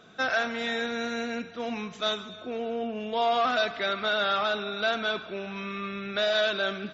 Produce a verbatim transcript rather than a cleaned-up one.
أَمِنْتُمْ فَاذْكُرُوا اللَّهَ كَمَا عَلَّمَكُم مَّا لَمْ